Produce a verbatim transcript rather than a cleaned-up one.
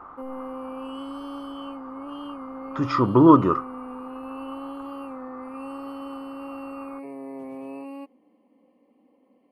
Ты чё, блогер?